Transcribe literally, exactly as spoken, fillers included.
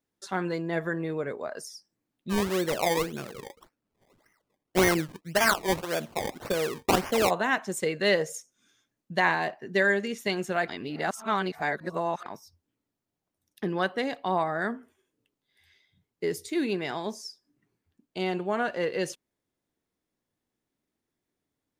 time they never knew what it was. Usually they always know what it is. And that was a red flag. So I say all that to say this, that there are these things that I meet Afghani fire house. And what they are is two emails. And one of it is